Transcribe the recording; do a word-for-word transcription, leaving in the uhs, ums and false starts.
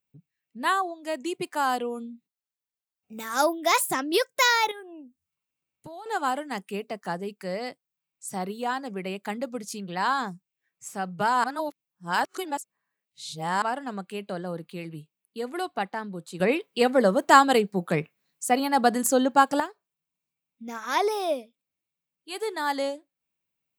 நான் உங்க தீபிகா அருண். நான் உங்க சம்யுக்தா அருண். போன வாரம் நான் கேட்ட கதைக்கு சரியான விடைய கண்டுபிடிச்சீங்களா? சப்பா வாரம் நம்ம கேட்டோம்ல ஒரு கேள்வி, எவ்வளவு பட்டாம்பூச்சிகள் எவ்வளவு தாமரை பூக்கள்? சரியான பதில் சொல்லு பார்க்கலாம். நாலு. எது நாலு?